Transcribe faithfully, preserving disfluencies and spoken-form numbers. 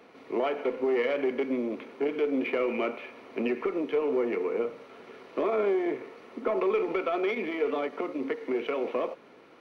light that we had, it didn't, it didn't show much, and you couldn't tell where you were. I got a little bit uneasy as I couldn't pick myself up.